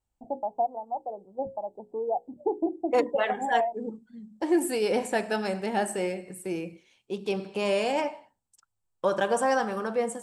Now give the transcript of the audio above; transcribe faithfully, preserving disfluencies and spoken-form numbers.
pasarla, ¿no? Pero entonces, ¿para qué estudiar? Claro, exacto. Sí, exactamente, es así, sí. Y que, que otra cosa que también uno piensa